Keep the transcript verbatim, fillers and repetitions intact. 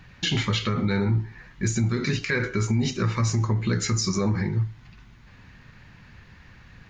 Menschenverstand nennen, ist in Wirklichkeit das Nichterfassen komplexer Zusammenhänge.